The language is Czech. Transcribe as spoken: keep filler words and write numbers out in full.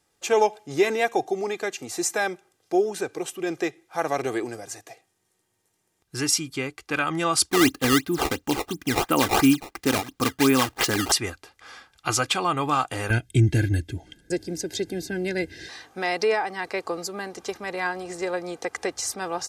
Čelo jen jako komunikační systém pouze pro studenty Harvardovy univerzity. Ze sítě, která měla spojit elitu, se postupně stala síť, která propojila celý svět. A začala nová éra internetu. Zatímco předtím jsme měli média a nějaké konzumenty těch mediálních sdělení, tak teď jsme vlastně